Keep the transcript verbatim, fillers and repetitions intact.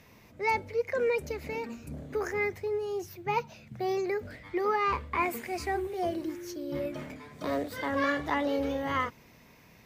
La pluie, comment tu fais pour rentrer dans les super? Mais l'eau, l'eau elle, elle se réchauffe et elle est liquide. Euh, ça monte dans les nuages.